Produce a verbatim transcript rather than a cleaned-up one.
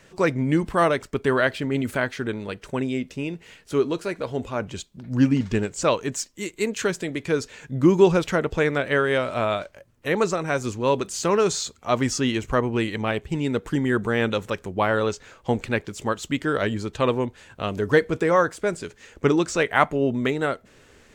like new products, but they were actually manufactured in like twenty eighteen. So it looks like the HomePod just really didn't sell. It's interesting because Google has tried to play in that area. Uh, Amazon has as well, but Sonos obviously is probably, in my opinion, the premier brand of like the wireless home connected smart speaker. I use a ton of them. Um, they're great, but they are expensive. But it looks like Apple may not